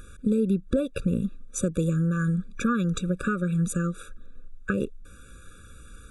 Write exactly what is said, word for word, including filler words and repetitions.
"Lady Blakeney," said the young man, trying to recover himself, I...